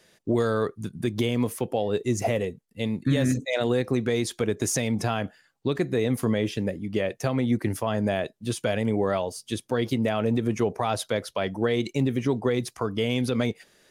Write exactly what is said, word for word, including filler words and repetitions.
where the, the game of football is headed. And yes, mm-hmm. it's analytically based, but at the same time, look at the information that you get. Tell me you can find that just about anywhere else. Just breaking down individual prospects by grade, individual grades per games. I mean,